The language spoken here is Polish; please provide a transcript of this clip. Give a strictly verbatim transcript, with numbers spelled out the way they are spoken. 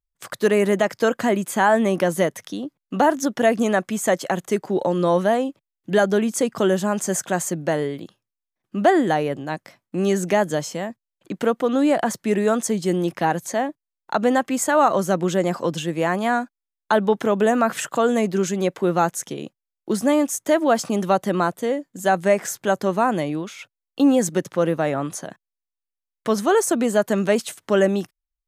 w której redaktorka licealnej gazetki bardzo pragnie napisać artykuł o nowej, bladolicej koleżance z klasy Belli. Bella jednak nie zgadza się i proponuje aspirującej dziennikarce, aby napisała o zaburzeniach odżywiania albo problemach w szkolnej drużynie pływackiej, uznając te właśnie dwa tematy za wyeksploatowane już i niezbyt porywające. Pozwolę sobie zatem wejść w polemikę